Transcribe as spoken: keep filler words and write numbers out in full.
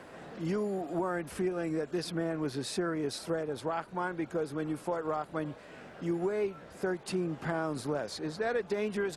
You weren't feeling that this man was a serious threat as Rahman, because when you fought Rahman, you weighed thirteen pounds less. Is that a dangerous